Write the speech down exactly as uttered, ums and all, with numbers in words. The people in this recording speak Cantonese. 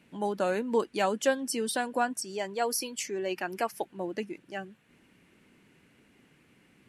服務隊沒有遵照相關指引優先處理緊急服務的原因